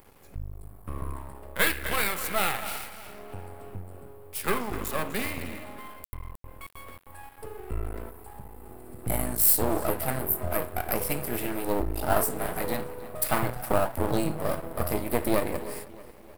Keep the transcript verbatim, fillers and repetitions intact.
Eight-player Smash. Choose a me. And so I kind of, I, I think there's going to be a little pause in that. I didn't time it properly, but okay, you get the idea.